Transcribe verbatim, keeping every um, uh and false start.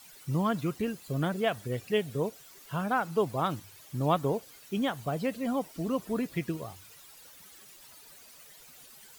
ᱱᱚᱶᱟ ᱡᱚᱴᱤᱞ ᱥᱳᱱᱟ ᱨᱮᱭᱟᱜ ᱵᱨᱮᱥᱞᱮᱴ ᱫᱚ ᱦᱟᱦᱟᱲᱟᱜ ᱫᱚ ᱵᱟᱝ, ᱱᱚᱶᱟ ᱫᱚ ᱤᱧᱟᱹᱜ ᱵᱟᱡᱮᱴ ᱨᱮᱦᱚᱸ ᱯᱩᱨᱟᱹᱯᱩᱨᱤ ᱯᱷᱤᱴᱚᱜᱼᱟ ᱾